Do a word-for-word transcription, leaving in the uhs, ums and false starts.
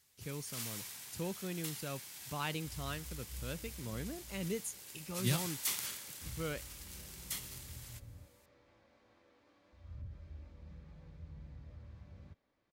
kill someone, talking to himself, biding time for the perfect moment, and it's it goes yep. on for